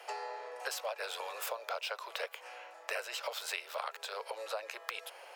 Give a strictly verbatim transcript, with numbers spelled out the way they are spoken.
Es war der Sohn von Pachacutec, der sich auf See wagte, um sein Gebiet